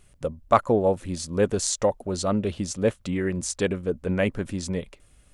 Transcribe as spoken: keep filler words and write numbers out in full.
The buckle of his leather stock was under his left ear instead of at the nape of his neck.